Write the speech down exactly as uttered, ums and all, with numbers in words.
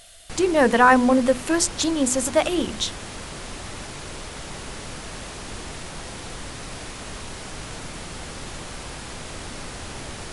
Do you know that I am one of the first geniuses of the age?